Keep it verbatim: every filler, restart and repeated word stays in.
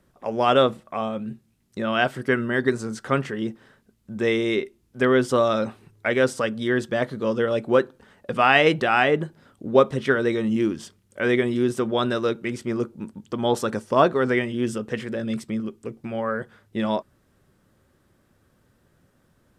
a lot of um, you know, African Americans in this country, they there was a I guess like years back ago, they're like, what if I died? What picture are they going to use? Are they going to use the one that look makes me look the most like a thug, or are they going to use the picture that makes me look, look more, you know?